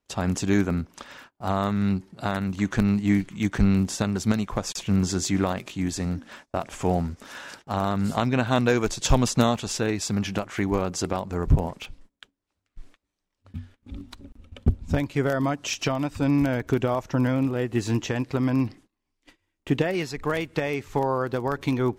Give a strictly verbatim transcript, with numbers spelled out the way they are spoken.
time to do them. Um, and you can you you can send as many questions as you like using that form. Um, I'm going to hand over to Thomas now to say some introductory words about the report. Thank you very much, Jonathan. Uh, good afternoon, ladies and gentlemen. Today is a great day for the Working Group